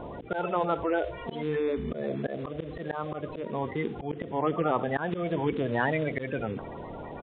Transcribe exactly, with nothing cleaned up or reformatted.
കയറിന് വന്നപ്പോൾ ഈ emergency lamp അടിച്ച് നോക്കി പൂറ്റി പുറകെ കൂടെ. അപ്പം ഞാൻ ചോദിച്ച പൂറ്റി ഞാനിങ്ങനെ കേട്ടിട്ടുണ്ട്.